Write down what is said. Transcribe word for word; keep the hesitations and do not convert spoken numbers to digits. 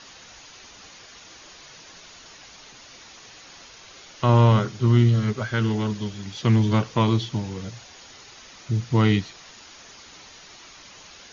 اه دوي هيبقى حلو برضه، سنه صغير خالص و- وكويس.